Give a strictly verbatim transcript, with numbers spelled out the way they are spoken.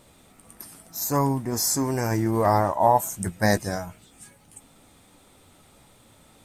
So the sooner you are off the better.